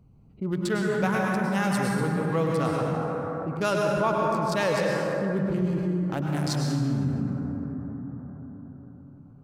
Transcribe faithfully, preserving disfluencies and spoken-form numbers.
He returned back to Nazareth with the rota, because the prophecy says he would be a Nazarene.